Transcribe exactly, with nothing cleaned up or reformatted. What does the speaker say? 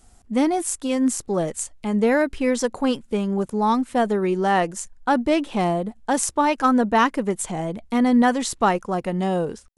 Then its skin splits, and there appears a quaint thing with long feathery legs, a big head, a spike on the back of its head, and another spike like a nose.